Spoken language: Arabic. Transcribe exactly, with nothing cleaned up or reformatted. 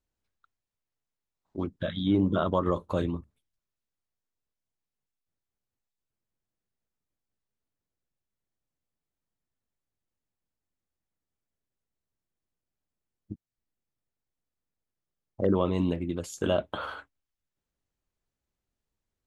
والباقيين بقى بره القايمة. حلوة منك دي، بس لا.